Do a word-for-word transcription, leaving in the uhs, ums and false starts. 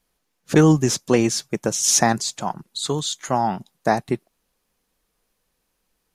Fill this place with a sandstorm so strong that it